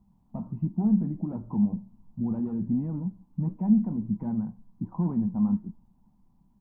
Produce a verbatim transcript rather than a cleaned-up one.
Participó en películas como Muralla de tinieblas, Mecánica mexicana y Jóvenes amantes.